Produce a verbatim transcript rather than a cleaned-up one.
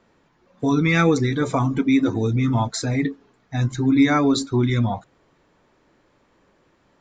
Holmia was later found to be the holmium oxide, and thulia was thulium oxide.